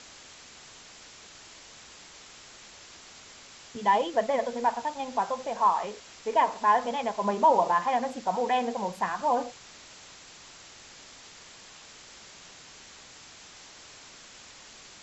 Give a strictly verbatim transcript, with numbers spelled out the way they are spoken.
Thì đấy, vấn đề là tôi thấy bà thao tác nhanh quá, tôi phải hỏi. Với cả bà ơi, cái này là có mấy màu hả bà? Hay là nó chỉ có màu đen với cả màu xám thôi?